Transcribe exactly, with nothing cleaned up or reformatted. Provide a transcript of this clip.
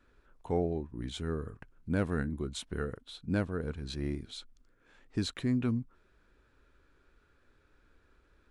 cold, reserved, never in good spirits, never at his ease. His kingdom